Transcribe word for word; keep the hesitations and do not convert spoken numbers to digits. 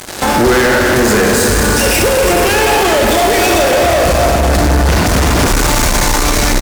Where is it?